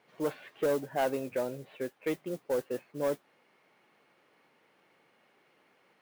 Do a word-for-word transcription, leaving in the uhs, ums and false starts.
was killed having drawn his retreating forces north.